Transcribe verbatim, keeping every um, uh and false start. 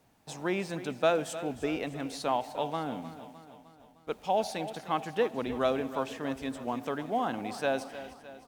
His reason to boast will be in himself alone. But Paul seems to contradict what he wrote in First Corinthians one thirty-one when he says,